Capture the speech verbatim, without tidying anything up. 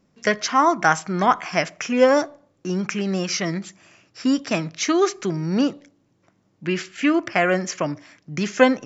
If the child does not have clear inclinations, he can choose to meet with few parents from different